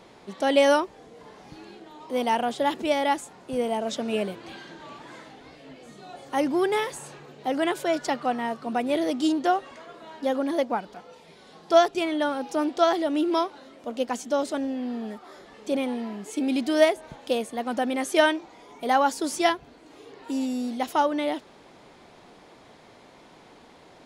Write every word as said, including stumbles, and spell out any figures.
El Toledo, del Arroyo Las Piedras y del Arroyo Miguelete. Algunas, algunas fue hecha con compañeros de quinto y algunas de cuarto. Todas tienen lo, son todas lo mismo porque casi todos son, tienen similitudes, que es la contaminación, el agua sucia y la fauna y la